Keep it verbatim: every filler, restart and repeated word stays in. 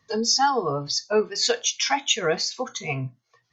themselves over such treacherous footing,